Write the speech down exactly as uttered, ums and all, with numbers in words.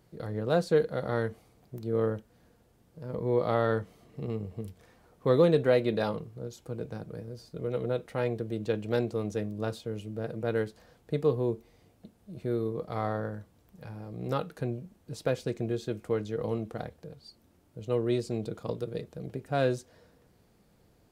are your lesser are your uh, who are mm-hmm, who are going to drag you down. Let's put it that way. This, we're, not, we're not trying to be judgmental and say lessers, be betters. People who who are um, not con especially conducive towards your own practice. There's no reason to cultivate them, because